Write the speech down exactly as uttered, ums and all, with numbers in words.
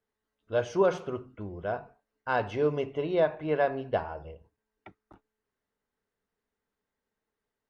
La sua struttura ha geometria piramidale.